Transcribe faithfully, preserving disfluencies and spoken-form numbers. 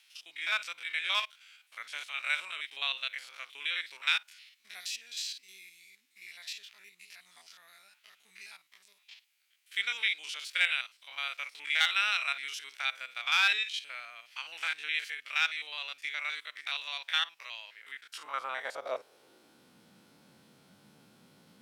Els convidats, en primer lloc, Francesc Manresa, un habitual d'aquesta tertúlia, ben tornat. Gràcies i, i gràcies per invitar-me una altra vegada, per convidar-me, perdó. Fina Domingo s'estrena com a tertuliana a Ràdio Ciutat de Valls. Uh, fa molts anys havia fet ràdio a l'antiga Ràdio Capital de l'Alt Camp, però avui et sumes en aquesta tertúlia.